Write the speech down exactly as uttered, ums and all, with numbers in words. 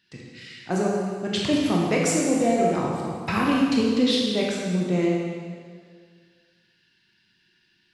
Also man spricht vom Wechselmodell oder auch vom paritätischen Wechselmodell.